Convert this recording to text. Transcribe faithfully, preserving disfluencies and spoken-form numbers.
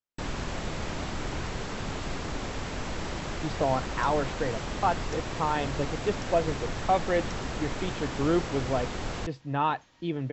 You saw an hour straight of cuts at times. Like, it just wasn't good coverage. Your featured group was like just not even